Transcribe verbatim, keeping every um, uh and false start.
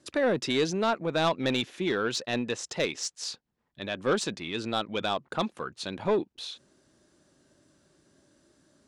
Prosperity is not without many fears and distastes, and adversity is not without comforts and hopes.